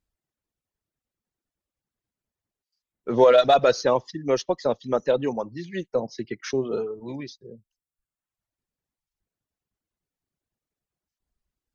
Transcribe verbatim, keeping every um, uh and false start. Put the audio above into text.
Voilà, bah, bah c'est un film, je crois que c'est un film interdit au moins de dix-huit, hein, c'est quelque chose, euh, oui, oui, c'est...